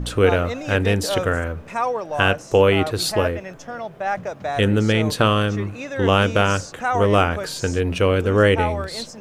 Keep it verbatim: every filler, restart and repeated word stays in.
Twitter, and Instagram at BoyEaterSleep. In the meantime, lie back, relax, and enjoy the ratings.